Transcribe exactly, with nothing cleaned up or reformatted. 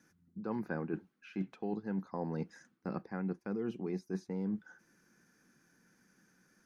Dumbfounded, she told him calmly that a pound of feathers weighs the same.